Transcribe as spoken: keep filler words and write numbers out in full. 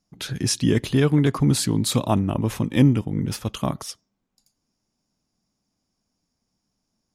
ist die Erklärung der Kommission zur Annahme von Änderungen des Vertrags.